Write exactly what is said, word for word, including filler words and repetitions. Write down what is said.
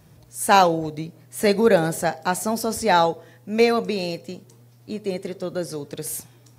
saúde, segurança, ação social, meio ambiente e dentre todas outras.